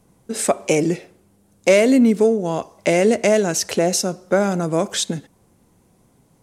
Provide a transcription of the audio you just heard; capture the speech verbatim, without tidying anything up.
for alle. Alle niveauer, alle aldersklasser, børn og voksne.